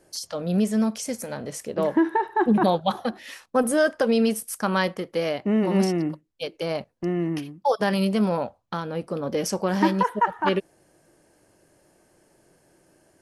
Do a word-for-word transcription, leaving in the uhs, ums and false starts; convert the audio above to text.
ちとミミズの季節なんですけど、今はもうずっとミミズ捕まえてて、うもう虫とかん入れて、うん。うん。もう誰にでもあの行くので、そこら辺に座ってる